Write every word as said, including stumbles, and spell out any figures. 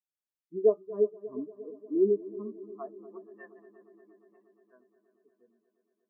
Dieser Preiskampf ist ohne Kampfpreis unter der Welt zu finden.